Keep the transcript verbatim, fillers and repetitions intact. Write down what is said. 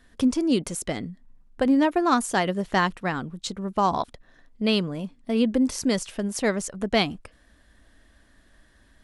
continued to spin, but he never lost sight of the fact round which it revolved, namely, that he had been dismissed from the service of the bank.